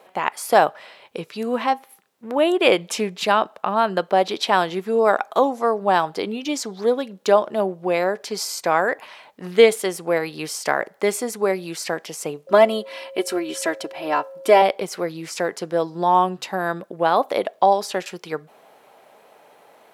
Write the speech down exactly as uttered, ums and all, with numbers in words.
that. So if you have waited to jump on the budget challenge, if you are overwhelmed and you just really don't know where to start, this is where you start. This is where you start to save money. It's where you start to pay off debt. It's where you start to build long-term wealth. It all starts with your